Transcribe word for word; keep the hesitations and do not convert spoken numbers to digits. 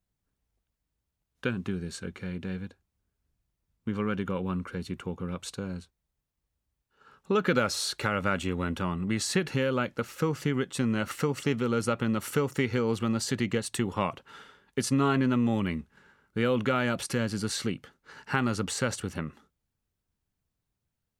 Don't do this, okay, David? We've already got one crazy talker upstairs. Look at us, Caravaggio went on. We sit here like the filthy rich in their filthy villas up in the filthy hills when the city gets too hot. It's nine in the morning. The old guy upstairs is asleep. Hannah's obsessed with him.